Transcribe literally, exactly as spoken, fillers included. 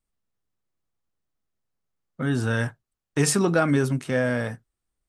Pois é. Esse lugar mesmo que é